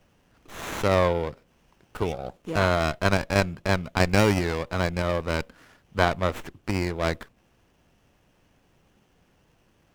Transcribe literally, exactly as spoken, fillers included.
so cool. Yeah. Uh, and I, and and I know you, and I know that that must be like